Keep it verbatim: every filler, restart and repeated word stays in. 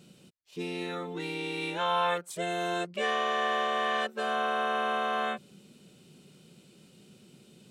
Here we are together.